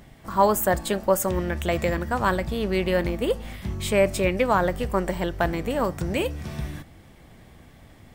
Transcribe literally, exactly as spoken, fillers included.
House searching కోసం ఉన్నట్లయితే కనుక వాళ్ళకి ఈ వీడియో అనేది షేర్ చేయండి, వాళ్ళకి కొంత హెల్ప్ అనేది అవుతుంది.